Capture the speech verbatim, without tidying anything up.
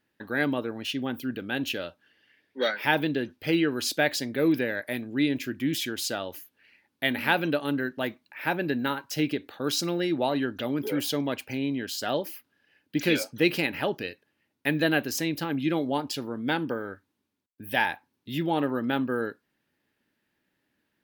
My grandmother, when she went through dementia, right. having to pay your respects and go there and reintroduce yourself and having to under like having to not take it personally while you're going yeah. through so much pain yourself because yeah. they can't help it. And then at the same time, you don't want to remember that. You want to remember